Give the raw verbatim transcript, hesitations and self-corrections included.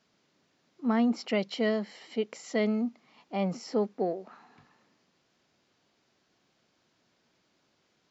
Mind Stretcher Frixion and So Pho